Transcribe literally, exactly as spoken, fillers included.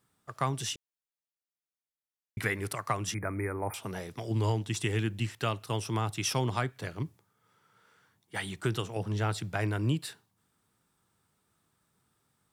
accountancy. Ik weet niet of de accountancy daar meer last van heeft. Maar onderhand is die hele digitale transformatie zo'n hype-term. Ja, je kunt als organisatie bijna niet